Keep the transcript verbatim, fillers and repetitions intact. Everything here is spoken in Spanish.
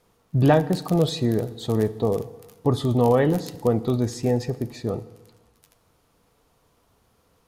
Blanca es conocida, sobre todo, por sus novelas y cuentos de ciencia ficción.